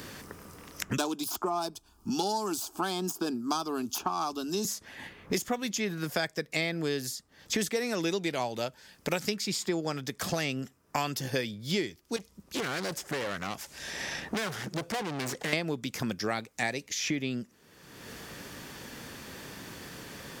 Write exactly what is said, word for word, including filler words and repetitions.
They were described more as friends than mother and child, and this is probably due to the fact that Anne was, she was getting a little bit older, but I think she still wanted to cling onto her youth, which, you know, that's fair enough. Now, the problem is Anne would become a drug addict, shooting